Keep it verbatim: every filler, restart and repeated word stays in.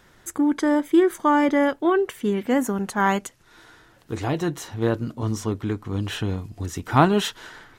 Alles Gute, viel Freude und viel Gesundheit. Begleitet werden unsere Glückwünsche musikalisch